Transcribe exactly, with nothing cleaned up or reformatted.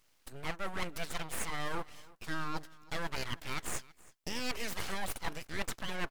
number one digital show called Elevator Pitch, and is the host of the Entrepreneur